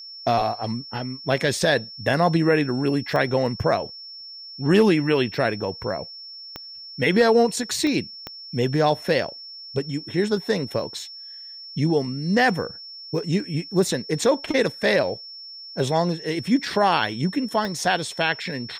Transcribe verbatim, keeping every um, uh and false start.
uh, I'm, I'm like I said, then I'll be ready to really try going pro. Really, really try to go pro. Maybe I won't succeed. Maybe I'll fail. But you, here's the thing, folks. You will never, well, you, you listen, it's okay to fail as long as, if you try, you can find satisfaction in